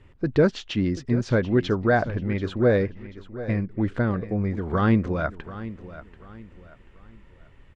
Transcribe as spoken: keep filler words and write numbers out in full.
the Dutch cheese inside which a rat had made his way, and we found only the rind left.